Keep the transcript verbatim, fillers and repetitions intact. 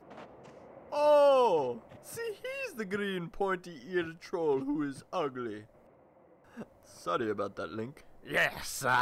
Oh, see, he's the green pointy-eared troll who is ugly. Sorry about that, Link. Yes, I